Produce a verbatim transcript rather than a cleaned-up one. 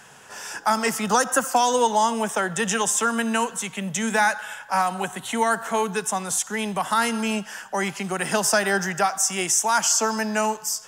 Um, if you'd like to follow along with our digital sermon notes, you can do that um, with the Q R code that's on the screen behind me, or you can go to hillsideairdrie.ca slash sermon notes.